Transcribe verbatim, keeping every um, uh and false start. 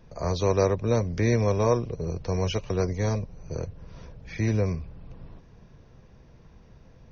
a'zolari bilan bemalol tomosha qiladigan film